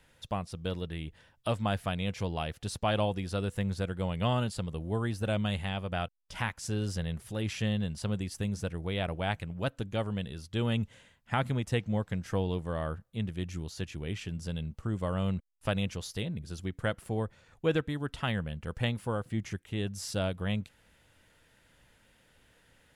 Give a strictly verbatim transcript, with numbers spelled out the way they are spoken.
responsibility of my financial life, despite all these other things that are going on and some of the worries that I may have about taxes and inflation and some of these things that are way out of whack and what the government is doing. How can we take more control over our individual situations and improve our own financial standings as we prep for whether it be retirement or paying for our future kids, uh, grand